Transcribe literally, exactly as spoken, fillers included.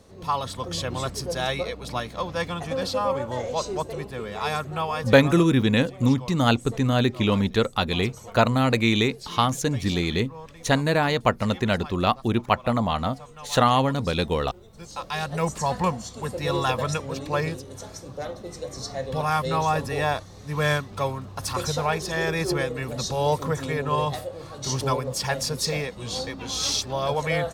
Palace looked similar today. It was like, oh, they're going to do this, are we? Well, what, what do we do here? I have no idea. ബംഗളൂരുവിന് നൂറ്റി നാൽപ്പത്തിനാല് kilometre അകലെ കർണാടകയിലെ ഹാസൻ ജില്ലയിലെ ചന്നരായ പട്ടണത്തിനടുത്തുള്ള ഒരു പട്ടണമാണ് ശ്രാവണബെലഗോള. I had no problem with the eleven that was played, but I have no idea. They weren't going attacking the right areas. They weren't moving the ball quickly enough. There was no intensity. It was it was slow. I mean.